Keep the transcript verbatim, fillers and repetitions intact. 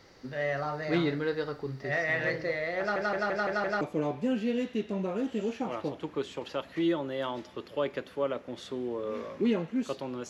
Ben, la oui, elle me l'avait raconté. Elle était, elle a, elle a, elle a, elle a, elle a. Il va falloir bien gérer tes temps d'arrêt et tes recharges. Voilà, surtout que sur le circuit, on est entre trois et quatre fois la conso. Euh, oui, en plus. Quand on a